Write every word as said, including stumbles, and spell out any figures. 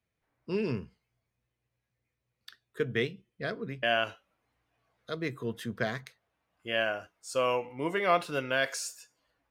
Mm. Could be. Yeah, would be. Yeah. That'd be a cool two-pack. Yeah. So moving on to the next